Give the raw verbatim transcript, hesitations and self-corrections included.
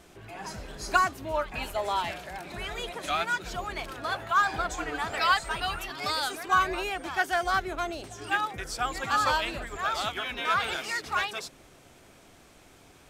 God's war is alive. Really? Because you're not showing it. Love God, love one another. God promotes love. This is why I'm here, because I love you, honey. No. It sounds like you're so angry with us. You're not if you're trying to...